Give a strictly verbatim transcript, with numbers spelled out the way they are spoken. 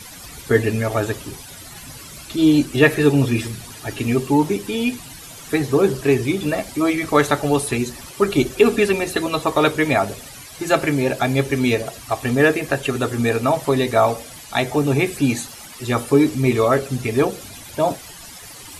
perdendo minha voz aqui, que já fiz alguns vídeos aqui no YouTube e fez dois ou três vídeos, né? E hoje vim conversar com vocês, porque eu fiz a minha segunda sacola premiada. Fiz a primeira, a minha primeira, a primeira tentativa da primeira não foi legal. Aí quando eu refiz, já foi melhor, entendeu? Então,